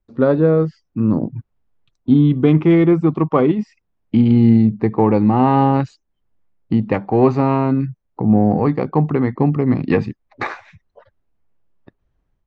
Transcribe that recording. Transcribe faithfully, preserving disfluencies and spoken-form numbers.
Playas, no. Y ven que eres de otro país y te cobran más y te acosan, como, oiga, cómpreme, cómpreme, y así.